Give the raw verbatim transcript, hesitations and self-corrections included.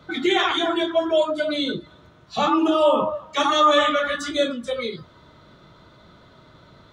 dia yang dia pondok jangi hamno kalawai baka cingem jangi